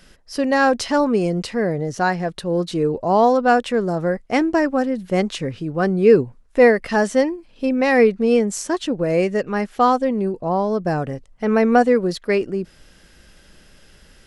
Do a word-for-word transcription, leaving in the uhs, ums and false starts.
So now tell me in turn, as I have told you, all about your lover, and by what adventure he won you. Fair cousin, he married me in such a way that my father knew all about it, and my mother was greatly